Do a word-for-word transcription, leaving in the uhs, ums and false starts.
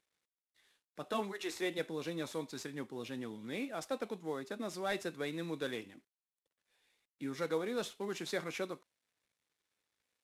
Потом вычесть среднее положение Солнца и среднее положение Луны, остаток удвоить. Это называется двойным удалением. И уже говорилось, что с помощью всех расчетов